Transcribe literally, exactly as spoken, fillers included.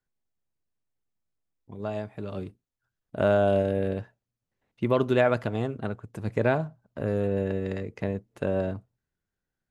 والله ايام حلوه قوي. آه في برضو لعبه كمان انا كنت فاكرها، آه كانت آه